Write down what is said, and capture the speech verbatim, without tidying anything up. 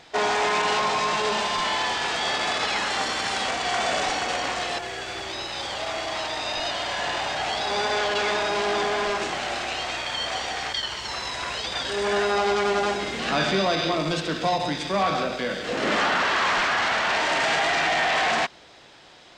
I feel like one of Mister Palfrey's frogs up here.